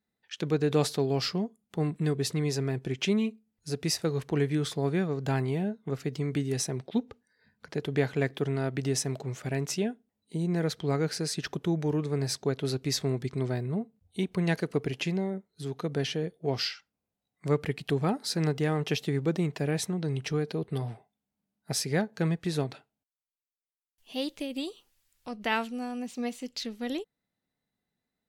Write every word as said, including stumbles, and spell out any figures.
ще бъде доста лошо по необясними за мен причини. Записвах в полеви условия в Дания в един би ди ес ем клуб, където бях лектор на би ди ес ем конференция и не разполагах с всичкото оборудване, с което записвам обикновенно и по някаква причина звука беше лош. Въпреки това се надявам, че ще ви бъде интересно да ни чуете отново. А сега към епизода. Хей, Теди! Отдавна не сме се чували.